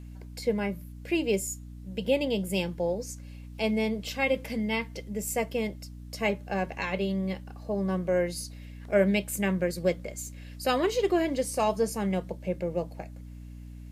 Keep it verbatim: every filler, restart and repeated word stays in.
to my previous beginning examples and then try to connect the second type of adding whole numbers or mixed numbers with this. So I want you to go ahead and just solve this on notebook paper real quick.